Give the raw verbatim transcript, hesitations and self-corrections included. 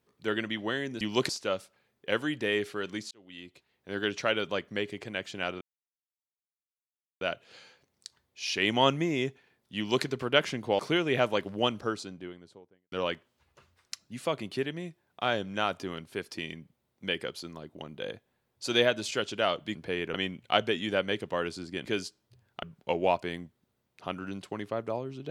they're going to be wearing this. You look at stuff every day for at least a week, and they're going to try to like make a connection out of that. Shame on me. You look at the production quality, clearly have like one person doing this whole thing. They're like, you fucking kidding me? I am not doing fifteen makeups in like one day. So they had to stretch it out, being paid. I mean, I bet you that makeup artist is getting, because a whopping one hundred twenty-five dollars a day.